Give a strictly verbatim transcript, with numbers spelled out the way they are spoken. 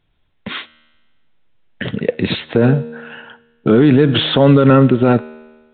Ya işte öyle bir son dönemde zaten